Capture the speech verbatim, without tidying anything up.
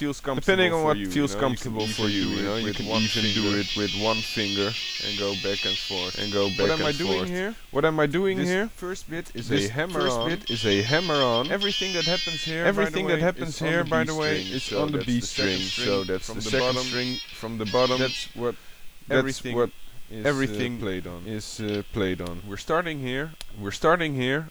feels comfortable Depending on what you, feels you know, comfortable you for you, you know, you can even do it with one finger and go back and forth and go back and forth. What am I doing here? What am I doing this here? First bit is this a hammer first on. Bit is a hammer on. Everything that happens here, everything that happens here, by the way, is on the B string. So that's the second string from the bottom. That's what everything what everything played on is played on. We're starting here. We're starting here